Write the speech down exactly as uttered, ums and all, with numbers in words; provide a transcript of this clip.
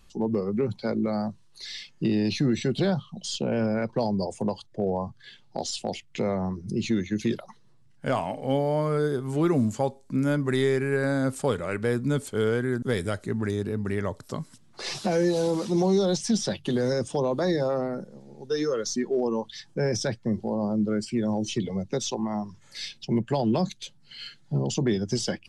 Så da bør du til i tjue tjuetre, og så er planen da forlagt på asfalt i tjue tjuefire. Ja, og hvor omfattende blir forarbeidene før veidekket blir, blir lagt da? Nei, det må gjøres tilstrekkelig forarbeid, og det gjøres i år, og det er en strekning på fire komma fem kilometer som er, som er planlagt, og så blir det tilstrekkelig.